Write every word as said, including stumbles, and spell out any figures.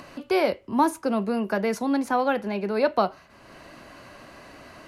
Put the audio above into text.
でマスクの文化でそんなに騒がれてないけど、やっぱ